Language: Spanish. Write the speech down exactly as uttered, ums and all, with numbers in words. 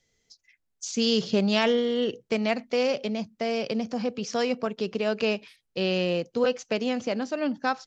Sí, genial tenerte en, este, en estos episodios porque creo que eh, tu experiencia, no solo en HubSpot,